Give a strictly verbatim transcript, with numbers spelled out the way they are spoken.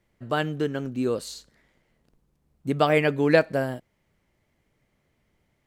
Abandon ng Diyos. Di ba kayo nagulat na